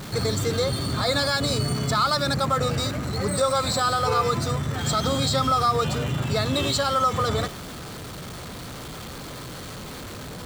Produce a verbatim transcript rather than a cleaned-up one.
తెలిసిందే. అయినా కానీ చాలా వెనుకబడి ఉంది. ఉద్యోగ విషయాలలో కావచ్చు, చదువు విషయంలో కావచ్చు, ఈ అన్ని విషయాల లోపల వెనక